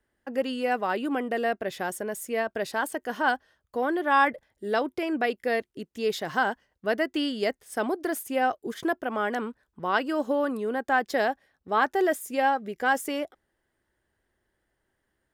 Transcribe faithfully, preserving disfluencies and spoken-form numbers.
उपनगरीय वायुमण्डल प्रशासनस्य प्रशासकः कोनराड् लौटेन्बैकर् इत्येषः वदति यत् समुद्रस्य उष्णप्रमाणं, वायोः न्यूनता च वातलस्य विकासे